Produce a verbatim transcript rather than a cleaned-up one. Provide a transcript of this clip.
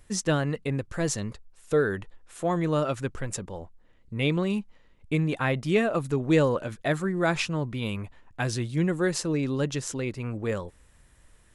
is done in the present, third, formula of the principle, namely, in the idea of the will of every rational being as a universally legislating will.